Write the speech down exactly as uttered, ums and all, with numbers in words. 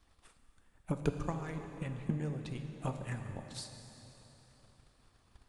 of the pride and humility of animals.